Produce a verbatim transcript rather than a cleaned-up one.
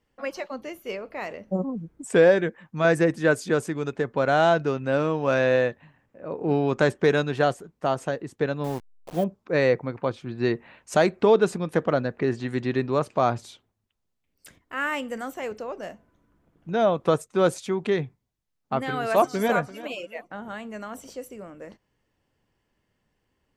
Realmente aconteceu, cara. Sério? Mas aí tu já assistiu a segunda temporada ou não? É, ou tá esperando já, tá sa- esperando, com- é, como é que eu posso te dizer? Sair toda a segunda temporada, né? Porque eles dividiram em duas partes. Ah, ainda não saiu toda? Não, tu, ass- tu assistiu o quê? A Não, prim- eu só a assisti só a primeira? primeira. Aham, ainda não assisti a segunda.